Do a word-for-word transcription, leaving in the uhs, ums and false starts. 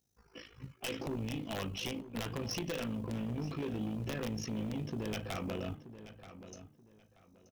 Alcuni, oggi, la considerano come il nucleo dell'intero insegnamento della Kabbalah.